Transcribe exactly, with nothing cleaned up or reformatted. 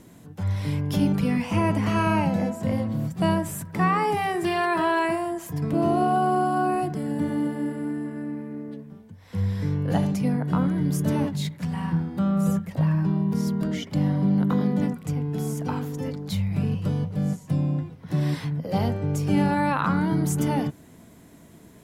Keep your head high as if the sky is your highest border. Let your arms touch clouds, clouds push down on the tips of the trees. Let your arms touch